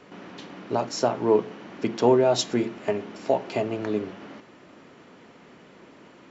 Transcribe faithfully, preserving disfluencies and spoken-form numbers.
Langsat Road Victoria Street and Fort Canning LINK